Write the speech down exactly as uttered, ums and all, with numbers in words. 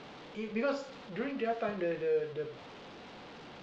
it because during their time the the the